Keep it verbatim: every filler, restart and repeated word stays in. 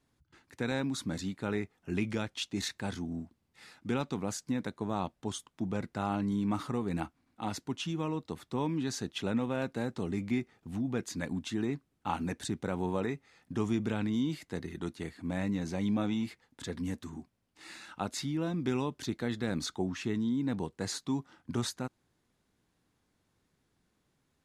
kterému jsme říkali Liga čtyřkařů. Byla to vlastně taková postpubertální machrovina a spočívalo to v tom, že se členové této ligy vůbec neučili a nepřipravovali do vybraných, tedy do těch méně zajímavých předmětů. A cílem bylo při každém zkoušení nebo testu dostat